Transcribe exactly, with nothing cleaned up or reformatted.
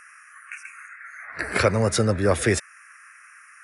可能我真的比较废。